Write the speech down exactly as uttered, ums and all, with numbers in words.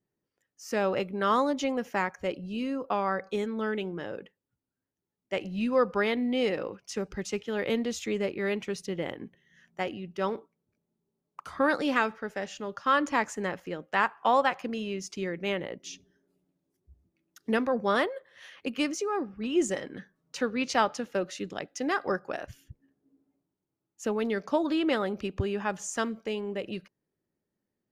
So acknowledging the fact that you are in learning mode, that you are brand new to a particular industry that you're interested in, that you don't currently have professional contacts in that field, that all that can be used to your advantage. Number one, it gives you a reason to reach out to folks you'd like to network with. So when you're cold emailing people, you have something that you